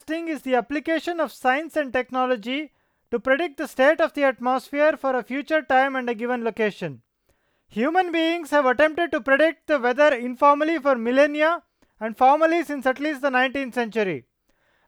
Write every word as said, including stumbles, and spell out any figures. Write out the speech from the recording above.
Forecasting is the application of science and technology to predict the state of the atmosphere for a future time and a given location. Human beings have attempted to predict the weather informally for millennia and formally since at least the nineteenth century.